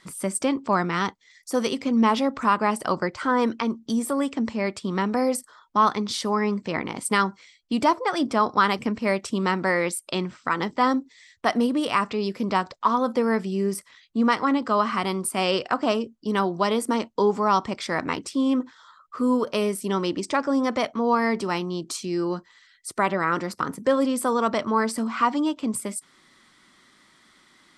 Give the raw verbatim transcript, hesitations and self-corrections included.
consistent format so that you can measure progress over time and easily compare team members while ensuring fairness. Now, you definitely don't want to compare team members in front of them, but maybe after you conduct all of the reviews, you might want to go ahead and say, okay, you know, what is my overall picture of my team? Who is, you know, maybe struggling a bit more? Do I need to spread around responsibilities a little bit more? So having a consistent